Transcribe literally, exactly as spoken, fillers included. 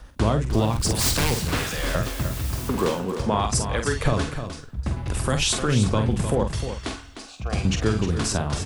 Large blocks of stone were there, grown with moss of every color. The fresh spring bubbled forth, strange gurgling sound.